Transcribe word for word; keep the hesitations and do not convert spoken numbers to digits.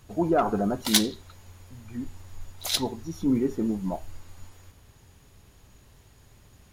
brouillard de la matinée du pour dissimuler ses mouvements.